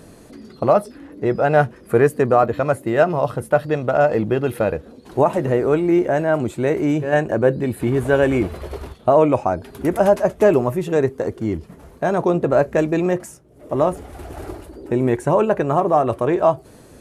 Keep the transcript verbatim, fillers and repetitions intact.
خلاص. يبقى انا فرست بعد خمس ايام هستخدم بقى البيض الفارغ. واحد هيقول لي انا مش لاقي كان ابدل فيه الزغاليل، هقول له حاجه، يبقى هتاكله، مفيش غير التاكيل. انا كنت باكل بالميكس، خلاص الميكس. هقول لك النهارده على طريقه